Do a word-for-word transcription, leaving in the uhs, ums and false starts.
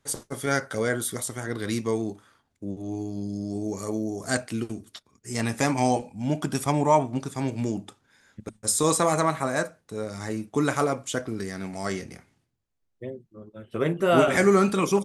بيحصل فيها كوارث ويحصل فيها حاجات غريبة و... و... وقتل و... يعني فاهم، هو ممكن تفهمه رعب وممكن تفهمه غموض. بس هو سبع ثمان حلقات، آه، هي كل حلقة بشكل يعني معين يعني. جامد والله. طب انت. والحلو لو انت لو شفت